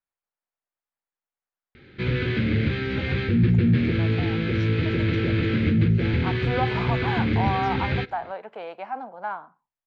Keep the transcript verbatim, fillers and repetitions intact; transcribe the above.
아 불러서 어 안 됐다 뭐 이렇게 얘기하는구나.